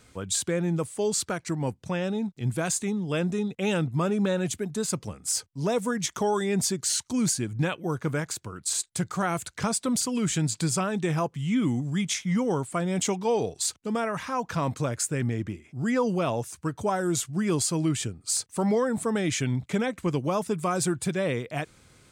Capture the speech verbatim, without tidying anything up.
spanning the full spectrum of planning, investing, lending, and money management disciplines. Leverage Corient's exclusive network of experts to craft custom solutions designed to help you reach your financial goals, no matter how complex they may be. Real wealth requires real solutions. For more information, connect with a wealth advisor today at